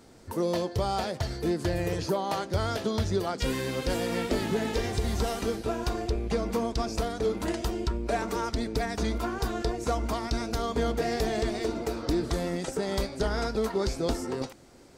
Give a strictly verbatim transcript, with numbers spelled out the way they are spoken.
pro pai e vem jogando de ladinho. Vem, vem, vem deslizando, que eu tô gostando. Ela me pede, não para não, meu bem. E vem sentando gostoso.